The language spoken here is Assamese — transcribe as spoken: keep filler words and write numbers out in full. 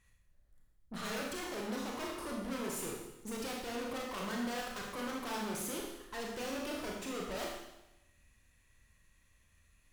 ভাৰতীয় সৈন্যসকল ক্ষুব্ধ হৈছিল যেতিয়া তেওঁলোকৰ কমাণ্ডাৰক আক্ৰমণ কৰা হৈছিল আৰু তেওঁলোকে শত্ৰুৰ ওপৰত